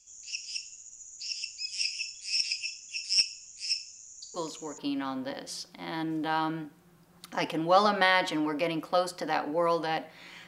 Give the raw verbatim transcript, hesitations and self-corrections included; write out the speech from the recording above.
Google's working on this, and um, I can well imagine we're getting close to that world that